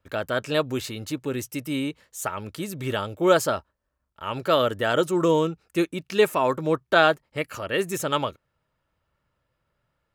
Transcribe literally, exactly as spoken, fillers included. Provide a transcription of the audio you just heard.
कोलकात्यांतल्या बशींची परिस्थिती सामकीच भिरांकूळ आसा. आमकां अर्द्यारच उडोवन त्यो इतले फावट मोडटात हें खरेंच दिसना म्हाका.